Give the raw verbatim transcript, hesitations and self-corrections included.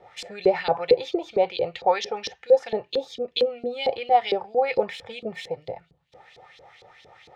Gefühle habe oder ich nicht mehr die Enttäuschung spüre, sondern ich in mir innere Ruhe und Frieden finde.